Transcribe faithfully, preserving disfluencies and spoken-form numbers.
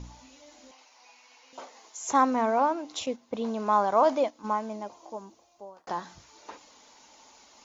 Саморончик принимал роды мамина компота.